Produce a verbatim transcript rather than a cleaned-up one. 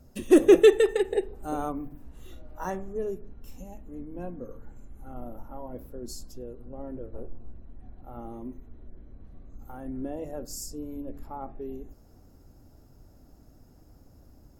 um, I really can't remember uh, how I first uh, learned of it. Um, I may have seen a copy